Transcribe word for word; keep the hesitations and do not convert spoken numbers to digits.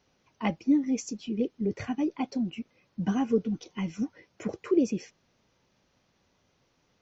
à bien restituer le travail attendu. Bravo donc à vous pour tous les efforts.